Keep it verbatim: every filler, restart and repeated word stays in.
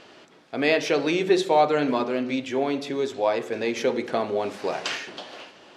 A man shall leave his father and mother and be joined to his wife, and they shall become one flesh.